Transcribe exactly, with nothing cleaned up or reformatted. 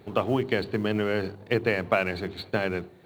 mutta huikeasti mennyt eteenpäin esimerkiksi näiden